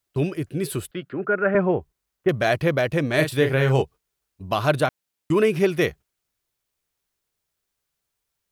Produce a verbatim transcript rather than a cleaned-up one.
तुम इतनी सुस्ती क्यों कर रहे हो कि बैठे बैठे मैच देख रहे हो? बाहर जाकर क्यों नहीं खेलते?